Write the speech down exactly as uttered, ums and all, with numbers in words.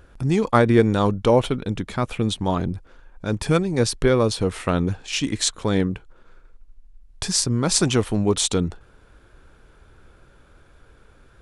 A new idea now darted into Catherine's mind, and turning as pale as her friend, she exclaimed, "'Tis a messenger from Woodston."